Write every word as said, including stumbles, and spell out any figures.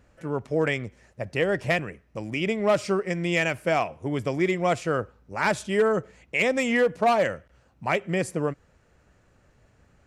After reporting that Derrick Henry, the leading rusher in the N F L, who was the leading rusher last year and the year prior, might miss the